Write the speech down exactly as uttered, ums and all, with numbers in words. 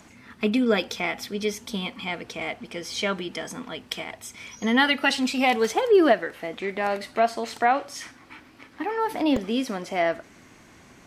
I do like cats. We just can't have a cat because Shelby doesn't like cats. And another question she had was, have you ever fed your dogs Brussels sprouts? I don't know if any of these ones have.